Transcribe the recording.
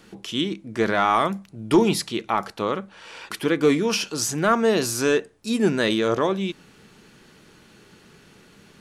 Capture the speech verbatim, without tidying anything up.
gra duński aktor, którego już znamy z innej roli.